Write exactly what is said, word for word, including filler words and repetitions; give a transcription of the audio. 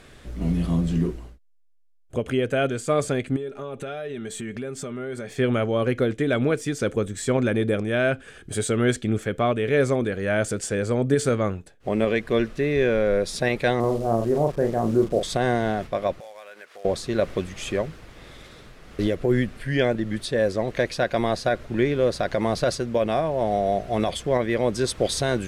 On est rendu là. Propriétaire de cent cinq mille entailles, M. Glenn Summers affirme avoir récolté la moitié de sa production de l'année dernière. M. Summers qui nous fait part des raisons derrière cette saison décevante. On a récolté euh, cinquante, environ cinquante-deux pour cent par rapport à l'année passée, la production. Il n'y a pas eu de pluie en début de saison. Quand ça a commencé à couler, là, ça a commencé assez de bonne heure. On, on en reçoit environ dix pour cent du